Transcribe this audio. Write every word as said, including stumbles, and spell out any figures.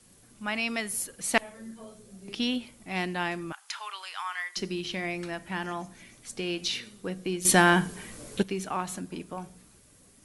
My name is Sarah Suzuki, and I'm totally honored to be sharing the panel stage with these uh, with these awesome people.